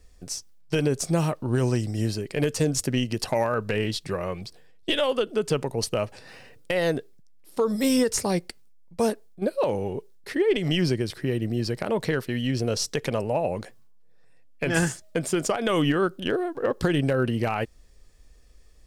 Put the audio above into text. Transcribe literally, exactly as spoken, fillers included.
it's, then it's not really music. And it tends to be guitar, bass, drums, you know, the, the typical stuff. And for me, it's like, but no, creating music is creating music. I don't care if you're using a stick and a log. And, yeah. and since I know you're you're a pretty nerdy guy,